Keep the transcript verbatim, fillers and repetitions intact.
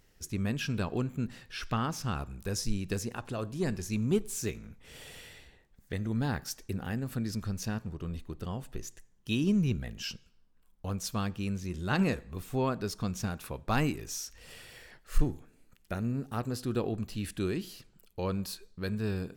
dass die Menschen da unten Spaß haben, dass sie, dass sie applaudieren, dass sie mitsingen. Wenn du merkst, in einem von diesen Konzerten, wo du nicht gut drauf bist, gehen die Menschen, und zwar gehen sie lange, bevor das Konzert vorbei ist, puh, dann atmest du da oben tief durch, und wenn du